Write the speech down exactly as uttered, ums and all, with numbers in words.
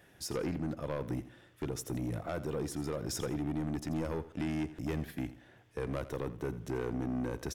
إسرائيل من أراضي فلسطينية. عاد رئيس الوزراء الإسرائيلي بنيامين نتنياهو لينفي ما تردد من